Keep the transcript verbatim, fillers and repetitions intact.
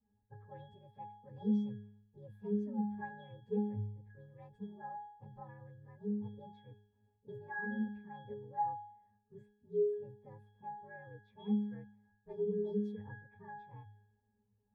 According to this explanation, the essential and primary difference between renting wealth and borrowing money at interest is not in the kind of wealth whose use is thus temporarily transferred, but in the nature of the contract.